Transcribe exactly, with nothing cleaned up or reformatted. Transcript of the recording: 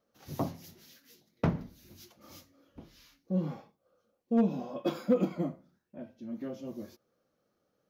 Oh. Oh. Eh, ci mancherà solo questo.